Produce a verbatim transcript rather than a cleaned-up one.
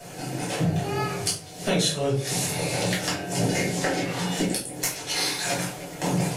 Thanks, Claude.